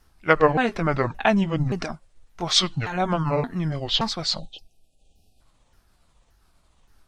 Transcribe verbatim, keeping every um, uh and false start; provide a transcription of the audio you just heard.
La parole est à Madame Anne-Yvonne Médin, pour soutenir l'amendement numéro cent soixante.